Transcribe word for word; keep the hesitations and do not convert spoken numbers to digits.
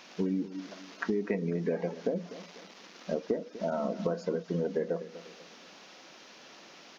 we create a new data frame, okay, uh, by selecting the data